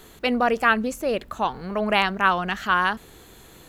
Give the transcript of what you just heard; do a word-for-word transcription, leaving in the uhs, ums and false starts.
เป็นบริการพิเศษของโรงแรมเรานะคะ